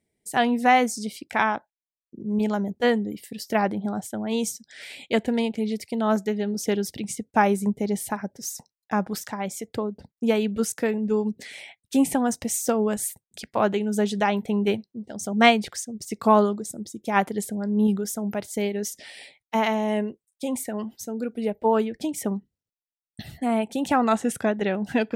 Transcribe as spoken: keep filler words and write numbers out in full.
ao invés de ficar me lamentando e frustrada em relação a isso, eu também acredito que nós devemos ser os principais interessados a buscar esse todo. E aí buscando quem são as pessoas que podem nos ajudar a entender. Então são médicos, são psicólogos, são psiquiatras, são amigos, são parceiros. É, quem são? São grupo de apoio? Quem são? É, quem que é o nosso esquadrão? Eu